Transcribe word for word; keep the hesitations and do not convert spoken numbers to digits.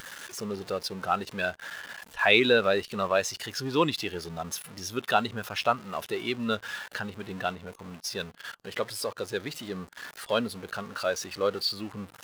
so eine Situation gar nicht mehr teile, weil ich genau weiß, ich kriege sowieso nicht die Resonanz. Das wird gar nicht mehr verstanden. Auf der Ebene kann ich mit denen gar nicht mehr kommunizieren. Und ich glaube, das ist auch ganz sehr wichtig im Freundes- und Bekanntenkreis, sich Leute zu suchen,